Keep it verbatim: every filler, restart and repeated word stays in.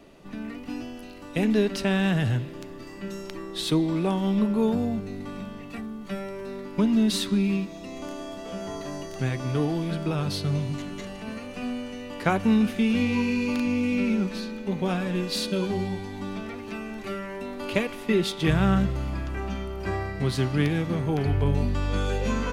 In the time so long ago, when the sweet magnolias blossomed, cotton fields were white as snow. Catfish John was a river hobo